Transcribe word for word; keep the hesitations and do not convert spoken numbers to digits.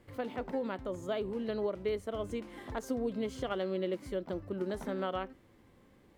فالحكومة تزاي هو اللي نوردي سرغزيد أسوجنا الشغلة من الإلكسيون تنكلنا سمراك